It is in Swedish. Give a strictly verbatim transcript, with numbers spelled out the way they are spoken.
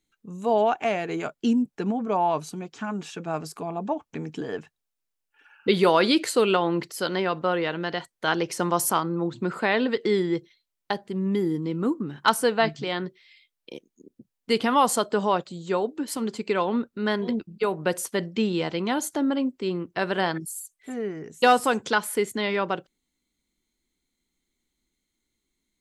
Vad är det jag inte mår bra av som jag kanske behöver skala bort i mitt liv? Jag gick så långt så när jag började med detta, liksom var sann mot mig själv i ett minimum. Alltså verkligen, det kan vara så att du har ett jobb som du tycker om, men mm. jobbets värderingar stämmer inte in överens. Precis. Jag har sån klassisk när jag jobbade